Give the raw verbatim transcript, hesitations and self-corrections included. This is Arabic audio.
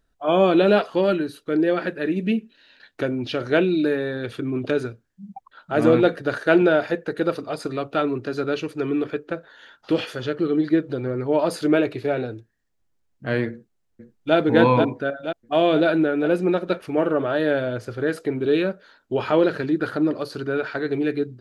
اه لا لا خالص، كان ليا واحد قريبي كان شغال آه، في المنتزه. عايز اقول اه. لك دخلنا حته كده في القصر اللي هو بتاع المنتزه ده، شفنا منه حته تحفه، شكله جميل جدا يعني، هو قصر ملكي فعلا. ايوه. لا بجد واو. انت، لا اه لا انا انا لازم ناخدك في مره معايا سفريه اسكندريه، واحاول اخليه يدخلنا القصر ده، ده حاجه جميله جدا.